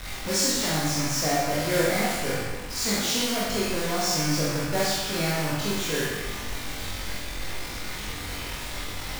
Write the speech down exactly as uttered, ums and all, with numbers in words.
Missus Johnson said that hereafter, since she had taken lessons of the best piano teacher